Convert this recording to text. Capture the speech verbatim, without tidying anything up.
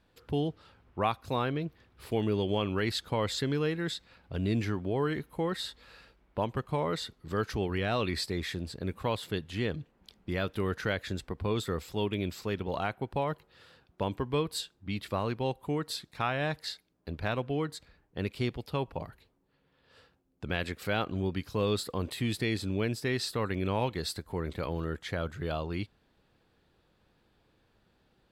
pool, rock climbing, Formula One race car simulators, a Ninja Warrior course, bumper cars, virtual reality stations, and a CrossFit gym. The outdoor attractions proposed are a floating inflatable aqua park, bumper boats, beach volleyball courts, kayaks, and paddleboards, and a cable tow park. The Magic Fountain will be closed on Tuesdays and Wednesdays starting in August, according to owner Chowdhury Ali.